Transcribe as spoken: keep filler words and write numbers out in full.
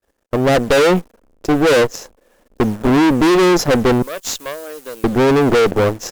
On that day, to wit, the blue beetles had been much smaller than the green and gold ones.